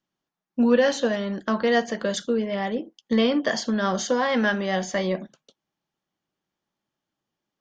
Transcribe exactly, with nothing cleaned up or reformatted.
Gurasoen aukeratzeko eskubideari lehentasuna osoa eman behar zaio.